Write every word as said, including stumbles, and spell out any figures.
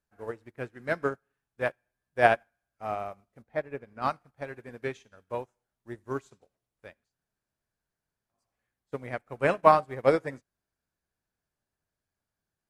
categories, because remember that, that um, competitive and non-competitive inhibition are both reversible things. So when we have covalent bonds, we have other things.